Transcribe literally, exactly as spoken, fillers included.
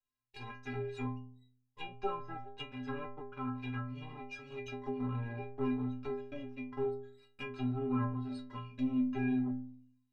caracterizó. Entonces, en esa época era mucho, mucho como de juegos específicos, entonces jugamos escondidas.